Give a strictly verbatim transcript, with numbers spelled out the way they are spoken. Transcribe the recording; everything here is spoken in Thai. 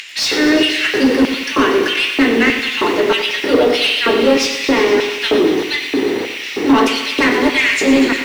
ใช่คือก่อนนั้นแม่ขอแต่ตอนนี้ก็คือโอเคเราเลือกแล้วหมอที่มีการพัฒนาใช่ไหมคะ